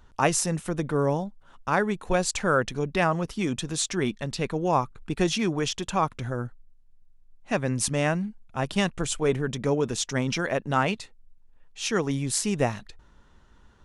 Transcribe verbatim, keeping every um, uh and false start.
I send for the girl. I request her to go down with you to the street and take a walk, because you wish to talk to her. Heavens, man, I can't persuade her to go with a stranger at night. Surely you see that.